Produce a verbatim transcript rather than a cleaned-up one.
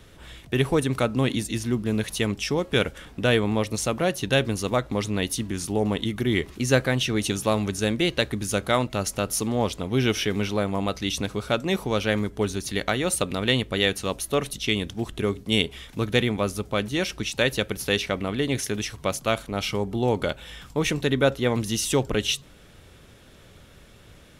Переходим к одной из излюбленных тем Чоппер. Да, его можно собрать, и да, бензобак можно найти без взлома игры. И заканчивайте взламывать зомбей, так и без аккаунта остаться можно. Выжившие, мы желаем вам отличных выходных, уважаемые пользователи iOS. Обновления появятся в App Store в течение двух-трёх дней. Благодарим вас за поддержку, читайте о предстоящих обновлениях в следующих постах нашего блога. В общем-то, ребят, я вам здесь все прочитал.